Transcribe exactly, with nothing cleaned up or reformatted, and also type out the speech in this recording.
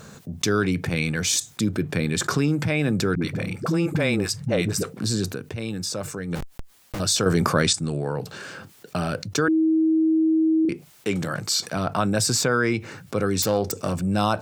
dirty pain or stupid pain. There's clean pain and dirty pain. Clean pain is, hey, this, this is just the pain and suffering of uh, serving Christ in the world. Uh, dirty ignorance, uh, unnecessary, but a result of not